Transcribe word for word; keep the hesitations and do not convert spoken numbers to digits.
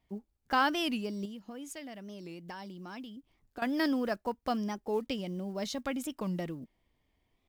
ಕಾವೇರಿಯಲ್ಲಿ ಹೊಯ್ಸಳರ ಮೇಲೆ ದಾಳಿ ಮಾಡಿ ಕಣ್ಣನೂರ ಕೊಪ್ಪಂನ ಕೋಟೆಯನ್ನು ವಶಪಡಿಸಿಕೊಂಡರು.